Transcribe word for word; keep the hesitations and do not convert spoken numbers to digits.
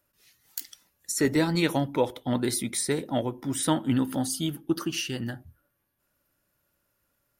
Ces derniers remportent en des succès en repoussant une offensive autrichienne.